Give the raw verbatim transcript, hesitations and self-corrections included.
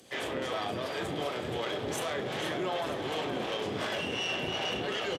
Wow, no, it's more than forty. It's like, you don't want to ruin the road, man. I can do